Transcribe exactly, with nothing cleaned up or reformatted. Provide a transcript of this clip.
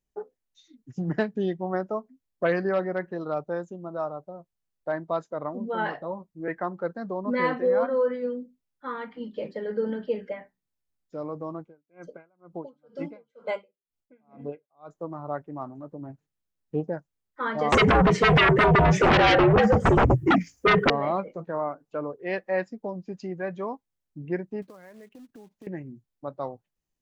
मैं ठीक हूँ। मैं तो पहेली वगैरह खेल रहा था, ऐसे ही मजा आ रहा था, टाइम पास कर रहा हूँ। तुम वाह, बताओ, वे काम करते हैं, दोनों मैं खेलते हैं बोर यार। हो रही हूँ। हाँ ठीक है, चलो दोनों खेलते हैं। चलो दोनों खेलते हैं, चलो, पहले मैं पूछूंगा, पूछो, तुम ठीक है। पूछो पहले। हाँ हम्म, देख, आज तो मैं हरा के मानूंगा तुम्हें, ठीक है। हाँ जैसे हाँ भविष्य कहते हैं भविष्य बता रही हूँ ना, वैसे बिल्कुल हाँ वैसे। तो क्या, चलो ए, ऐसी कौन सी चीज है जो गिरती तो है लेकिन टूटती नहीं, बताओ।